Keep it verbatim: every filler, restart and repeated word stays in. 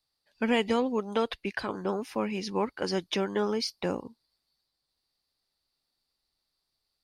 Redol would not become known for his work as a journalist though.